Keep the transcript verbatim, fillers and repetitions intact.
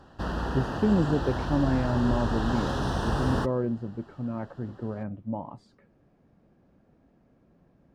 The scene is at the Kanayan Mausoleum, within the gardens of the Conakry Grand Mosque.